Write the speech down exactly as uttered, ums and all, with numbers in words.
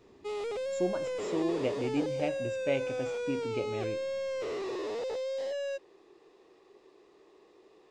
So much so that they didn't have the spare capacity to get married.